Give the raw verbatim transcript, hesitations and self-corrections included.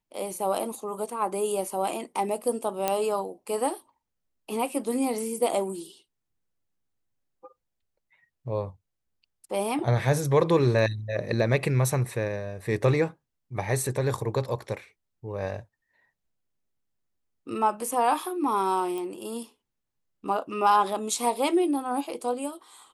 آه، سواء خروجات عادية سواء أماكن طبيعية وكده. هناك الدنيا لذيذة قوي. اه، فاهم. انا حاسس برضو ال- الاماكن مثلا في في ايطاليا، بحس ايطاليا خروجات اكتر و ما بصراحة ما يعني ايه، ما, ما غ- مش هغامر ان انا اروح ايطاليا.